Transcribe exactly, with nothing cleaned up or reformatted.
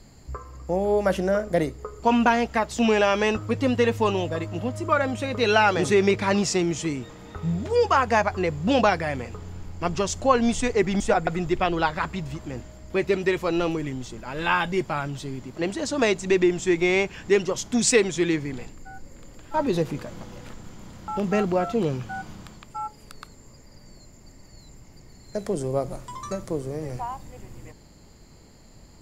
Oh, machine là, regardez. Comme ba un quatre sous moi là men, prêtez mon téléphone non, regardez. Mon petit bonhomme monsieur était là men. Monsieur mécanicien monsieur. Bon bagay partner, bon bagay men. M'a just call monsieur et puis monsieur a bien dépanner la rapide vite men. Prêtez mon téléphone non moi monsieur. Là là départ monsieur était. Monsieur sommeil petit bébé monsieur gain, dem just tousser monsieur lever men. Pas besoin faire quatre. Une belle boîte même. Pose papa. Pose.